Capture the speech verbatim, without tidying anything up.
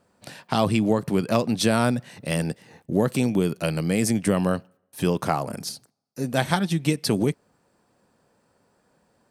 how he worked with Elton John and working with an amazing drummer, Phil Collins. How did you get to Wicked?